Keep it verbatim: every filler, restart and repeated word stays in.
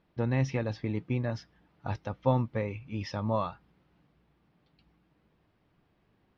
Indonesia, las Filipinas, hasta Pohnpei y Samoa.